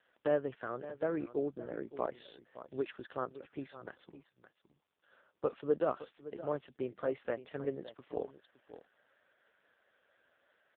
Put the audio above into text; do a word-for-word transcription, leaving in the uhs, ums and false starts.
There they found a very ordinary vice, which was clamped with a piece of metal. But for the dust, it might have been placed there ten minutes before.